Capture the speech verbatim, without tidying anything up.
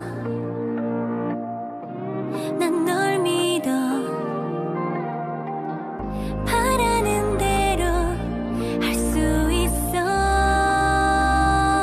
난 널 믿어. 바라는 대로 할 수 있어.